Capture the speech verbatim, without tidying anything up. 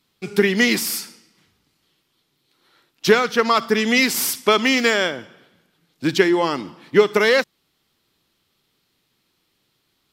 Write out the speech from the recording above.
trimis. Cel ce m-a trimis pe mine, zice Ioan, eu trăiesc